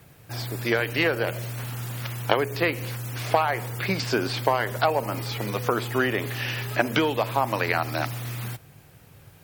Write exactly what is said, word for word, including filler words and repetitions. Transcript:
with the idea that I would take five pieces, five elements from the first reading and build a homily on them.